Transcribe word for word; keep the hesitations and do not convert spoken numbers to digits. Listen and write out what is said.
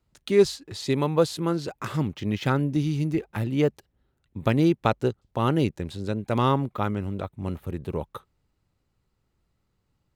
کِس سیمبِس منٛز اہم چھ نشاندہی ہٕنٛد اہلیت بنییہِ پتہٕ پانے تٔمۍ سٕنٛزن تمام کامٮ۪ن ہُنٛد اکھ منفرد رۄخ۔